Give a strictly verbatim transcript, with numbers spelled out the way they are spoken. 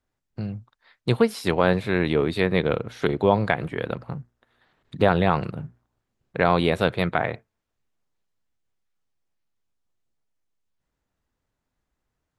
嗯，你会喜欢是有一些那个水光感觉的吗？亮亮的，然后颜色偏白。